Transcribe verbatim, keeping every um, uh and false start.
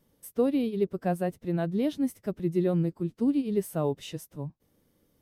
истории или показать принадлежность к определенной культуре или сообществу.